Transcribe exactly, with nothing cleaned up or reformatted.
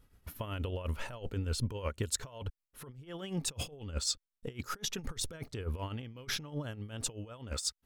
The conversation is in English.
find a lot of help in this book. It's called From Healing to Wholeness, A Christian Perspective on Emotional and Mental Wellness.